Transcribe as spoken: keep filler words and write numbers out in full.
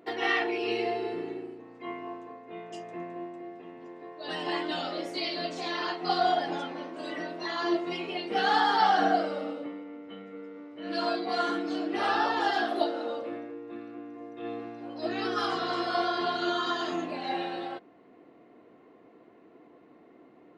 marry you. Well, I know this little chapel on the foot of how we can go. No one will know. Come on, girl.